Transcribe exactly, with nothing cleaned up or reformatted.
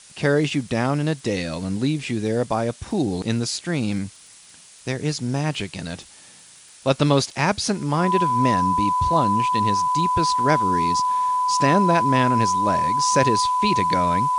carries you down in a dale and leaves you there by a pool in the stream. There is magic in it. Let the most absent-minded of men be plunged in his deepest reveries, stand that man on his legs, set his feet a-going,